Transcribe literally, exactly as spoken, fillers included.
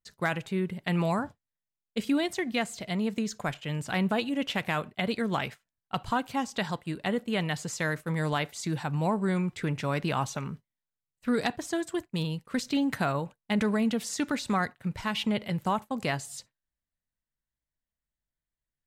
gratitude, and more? If you answered yes to any of these questions, I invite you to check out Edit Your Life, a podcast to help you edit the unnecessary from your life so you have more room to enjoy the awesome. Through episodes with me, Christine Koh, and a range of super smart, compassionate, and thoughtful guests,